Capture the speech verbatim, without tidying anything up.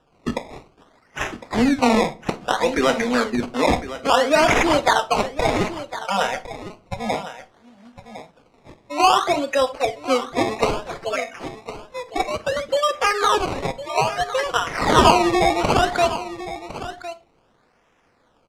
I hope you let me wear these. I hope you let me wear these. Alright. Alright. We're gonna go play